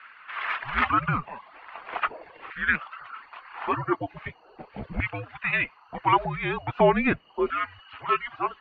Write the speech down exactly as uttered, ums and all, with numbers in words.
Ni Belanda. Ni dia. Baru dia buat putih. Ni bau putih ni. Berapa lama ni ya? Besar ni kan? Dalam sebulan ni besar.